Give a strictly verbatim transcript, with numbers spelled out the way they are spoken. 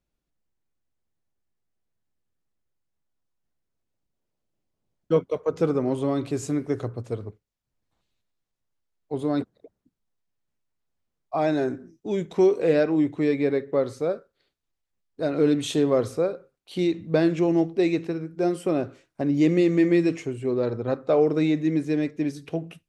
Yok, kapatırdım. O zaman kesinlikle kapatırdım. O zaman aynen, uyku, eğer uykuya gerek varsa, yani öyle bir şey varsa, ki bence o noktaya getirdikten sonra hani yemeği memeyi de çözüyorlardır. Hatta orada yediğimiz yemekte bizi tok